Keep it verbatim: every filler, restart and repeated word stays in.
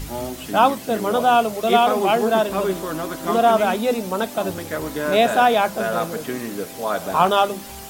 ராவுத்தர் மனதாலும் உடலாலும் வாழ்கிறார் என்பது உணராத ஐயரின் மனக்கதவை லேசாய் ஆட்டம். ஆனாலும்